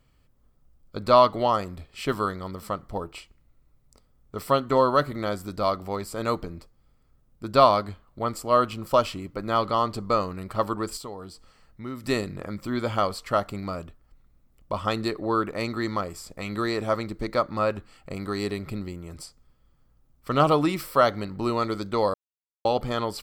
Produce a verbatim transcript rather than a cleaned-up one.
A dog whined, shivering on the front porch. The front door recognized the dog voice and opened. The dog, once large and fleshy, but now gone to bone and covered with sores, moved in and through the house tracking mud. Behind it whirred angry mice, angry at having to pick up mud, angry at inconvenience. For not a leaf fragment blew under the door. Wall panels